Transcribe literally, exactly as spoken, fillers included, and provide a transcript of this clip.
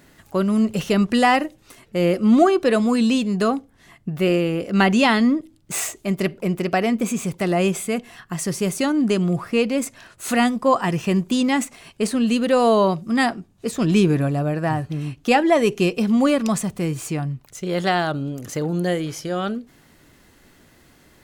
con un ejemplar eh, muy, pero muy lindo de Marianne, entre, entre paréntesis está la S, Asociación de Mujeres Franco-Argentinas. Es un libro, una, es un libro, la verdad, uh-huh. que habla de que es muy hermosa esta edición. Sí, es la um, segunda edición.